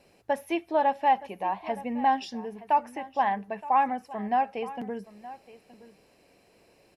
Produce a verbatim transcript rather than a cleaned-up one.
Passiflora foetida has been mentioned as a toxic plant by farmers from northeastern Brazil.